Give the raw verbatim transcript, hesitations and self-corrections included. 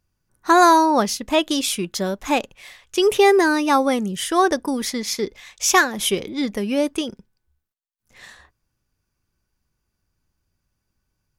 Hello， 我是 Peggy 许哲佩。今天呢，要为你说的故事是《下雪日的约定》。